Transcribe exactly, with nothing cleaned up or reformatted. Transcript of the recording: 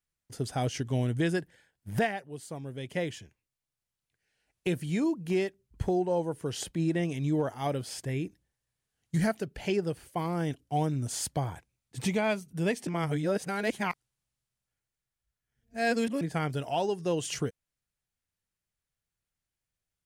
house you're going to visit. That was summer vacation. If you get pulled over for speeding and you are out of state, you have to pay the fine on the spot. Did you guys, did they still mind you? It's not a count. There's many times in all of those trips.